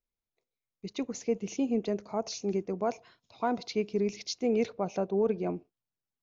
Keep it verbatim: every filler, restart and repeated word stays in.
Бичиг үсгээ дэлхийн хэмжээнд кодчилно гэдэг бол тухайн бичгийг хэрэглэгчдийн эрх болоод үүрэг юм.